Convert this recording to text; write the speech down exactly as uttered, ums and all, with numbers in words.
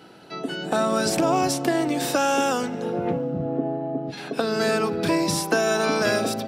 I was lost and you found a little piece that I left